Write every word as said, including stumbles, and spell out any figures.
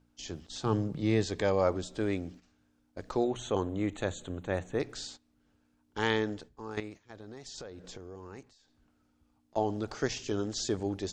Some years ago I was doing a course on New Testament ethics, and I had an essay to write on the Christian and civil